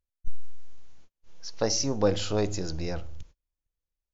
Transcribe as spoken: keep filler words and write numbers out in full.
спасибо большое тебе сбер